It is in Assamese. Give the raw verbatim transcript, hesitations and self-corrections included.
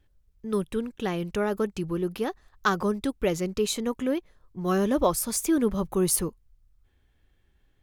নতুন ক্লায়েণ্টৰ আগত দিবলগীয়া আগন্তুক প্ৰেজেনটেশ্যনক লৈ মই অলপ অস্বস্তি অনুভৱ কৰিছোঁ।